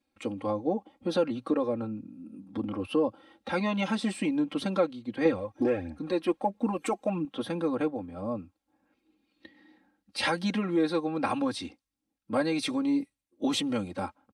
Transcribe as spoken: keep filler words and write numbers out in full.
정도 하고 회사를 이끌어가는 분으로서 당연히 하실 수 있는 또 생각이기도 해요. 네. 근데 좀 거꾸로 조금 더 생각을 해보면 자기를 위해서 그러면 나머지 만약에 직원이 오십 명이다.